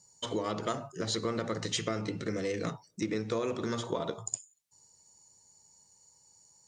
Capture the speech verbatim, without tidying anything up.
squadra, la seconda partecipante in Prima Lega, diventò la prima squadra.